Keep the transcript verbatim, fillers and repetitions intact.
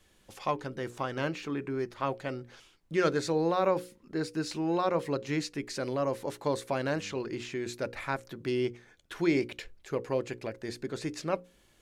How can they financially do it? How can, you know, there's a lot of, there's this lot of logistics and a lot of, of course, financial issues that have to be tweaked to a project like this, because it's not